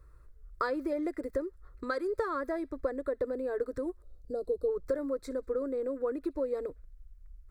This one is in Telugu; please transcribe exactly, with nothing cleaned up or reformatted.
ఐదేళ్ల క్రితం మరింత ఆదాయపు పన్ను కట్టమని అడుగుతూ నాకొక ఉత్తరం వచ్చినప్పుడు నేను వణికిపోయాను.